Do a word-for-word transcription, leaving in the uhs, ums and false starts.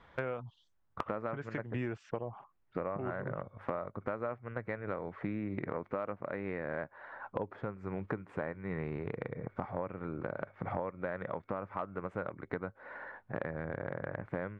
ايوه. كنت عايز اعرف ريسك منك كبير الصراحة. بصراحة قول يعني، قول. آه، فكنت عايز اعرف منك يعني لو في لو تعرف اي اوبشنز ممكن تساعدني في حوار ال... في الحوار ده يعني، او تعرف حد مثلا قبل كده، آه، فاهم،